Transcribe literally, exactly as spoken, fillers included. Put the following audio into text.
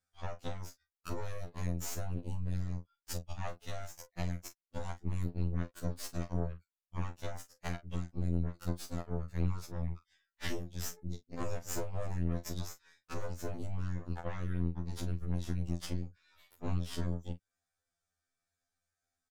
podcast, go ahead and send an email to podcast at black men in red coats dot org. Podcast at black men in red coats dot org. I know it's long. And just, you know, that's so hard anyway to just go ahead and send an email, inquire, and we'll get you information and get you on the show.